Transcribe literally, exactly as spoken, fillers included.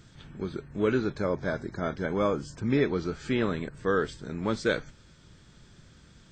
was it, what is a telepathic contact? Well, it's, to me it was a feeling at first, and once that